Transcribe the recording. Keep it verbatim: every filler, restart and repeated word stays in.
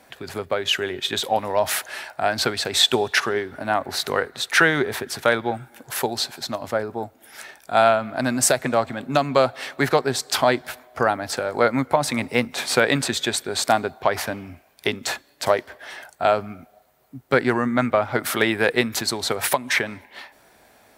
with verbose, really. It's just on or off. Uh, and so we say store true, and now it will store it as true if it's available, or false if it's not available. Um, and then the second argument, number, we've got this type parameter where we're passing an int. So int is just the standard Python int type. Um, but you'll remember, hopefully, that int is also a function.